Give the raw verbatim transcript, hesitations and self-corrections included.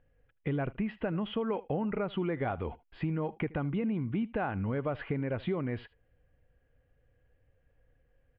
El artista no solo honra su legado, sino que también invita a nuevas generaciones